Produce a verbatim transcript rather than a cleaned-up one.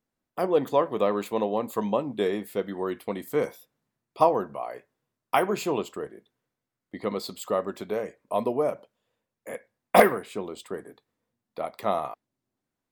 I'm Len Clark with Irish one oh one for Monday, February twenty-fifth. Powered by Irish Illustrated. Become a subscriber today on the web at irish illustrated dot com.